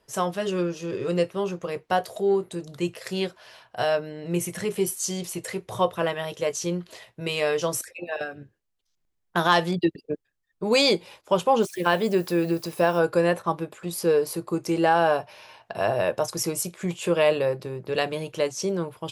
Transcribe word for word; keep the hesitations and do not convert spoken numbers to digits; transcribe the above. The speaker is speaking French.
Ça, en fait, je je honnêtement, je pourrais pas trop te décrire, hem, mais c'est très festif, c'est très propre à l'Amérique latine, mais heu, j'en serais, hem, ravie de te oui, franchement, je serais ravie de te de te faire, heu, connaître un peu plus, heu, ce côté-là, heu heu, parce que c'est aussi culturel, heu, de de l'Amérique latine, donc franch